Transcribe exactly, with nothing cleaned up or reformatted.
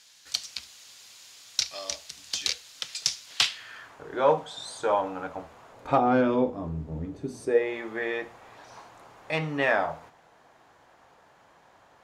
There we go. So I'm gonna compile, I'm going to save it, and now